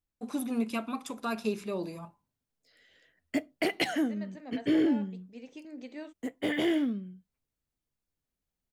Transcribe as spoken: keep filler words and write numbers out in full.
dokuz günlük yapmak çok daha keyifli oluyor. Değil mi değil mi? Mesela bir, bir iki gün gidiyorsun.